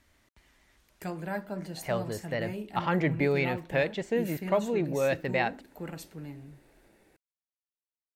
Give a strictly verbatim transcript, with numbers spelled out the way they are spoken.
tells us that a one hundred billion of purchases is probably worth about